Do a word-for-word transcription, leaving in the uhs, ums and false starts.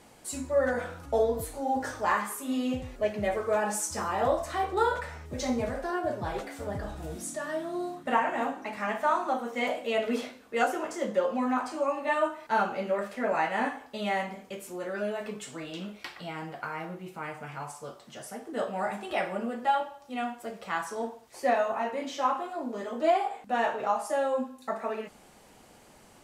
super old school, classy, like never go out of style type look, which I never thought I would like for like a home style. But I don't know, I kind of fell in love with it. And we, we also went to the Biltmore not too long ago um, in North Carolina, and it's literally like a dream, and I would be fine if my house looked just like the Biltmore. I think everyone would though, you know, it's like a castle. So I've been shopping a little bit, but we also are probably gonna